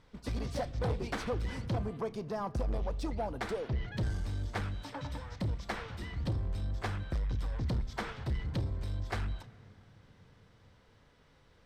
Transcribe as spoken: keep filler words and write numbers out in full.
Check, baby. Can we break it down? Tell me what you wanna do.